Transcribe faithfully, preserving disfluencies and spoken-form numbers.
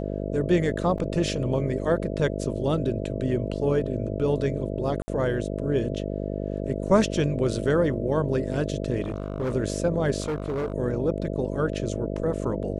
there being a competition among the architects of London to be employed in the building of Blackfriars Bridge, a question was very warmly agitated whether semicircular or elliptical arches were preferable,